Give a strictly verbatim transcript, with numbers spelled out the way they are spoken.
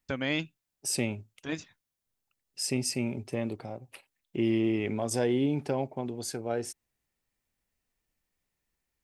também, Sim, entende? sim, sim, entendo, cara. E, mas aí, então, quando você vai